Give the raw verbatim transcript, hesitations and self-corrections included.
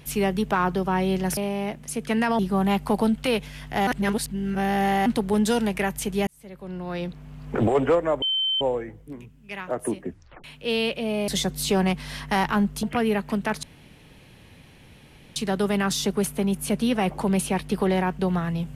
di Padova e la eh, se ti andava con ecco con te eh, andiamo, eh, buongiorno e grazie di essere con noi. Buongiorno a voi. Grazie a tutti. E eh, associazione eh, anti, un po' di raccontarci da dove nasce questa iniziativa e come si articolerà domani.